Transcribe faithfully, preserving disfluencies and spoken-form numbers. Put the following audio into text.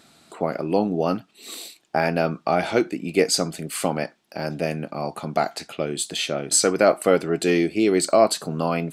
quite a long one, and um, I hope that you get something from it, and then I'll come back to close the show. So without further ado, here is Article nine